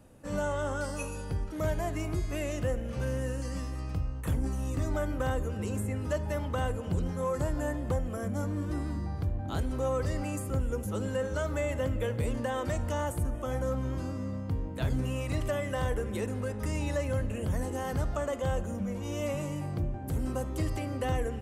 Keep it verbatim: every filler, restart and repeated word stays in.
மனதின் பேரன்பு கண்ணீரும் அன்பாகும் நீ சிந்த தெம்பாகும் உன்னோட நண்பன் மனம் அன்போடு நீ சொல்லும் சொல்லெல்லாம் வேதங்கள் வேண்டாமே காசு பணம் தண்ணீரில் தள்ளாடும் எறும்புக்கு இலை ஒன்று அழகான படகாகுமே துன்பத்தில் திண்டாடும்